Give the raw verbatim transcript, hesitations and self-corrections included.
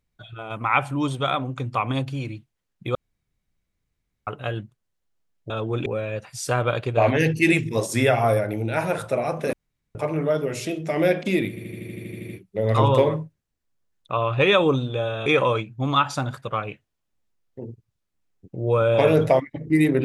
آه، معاه فلوس بقى ممكن طعمية كيري يوقع على القلب. آه، وال- وتحسها بقى كده. طعمية كيري فظيعة، يعني من أحلى اختراعات القرن الواحد والعشرين طعمية كيري، لا أنا اه والله. غلطان. اه هي وال إيه آي هم احسن اختراعين. و قارن طعمية كيري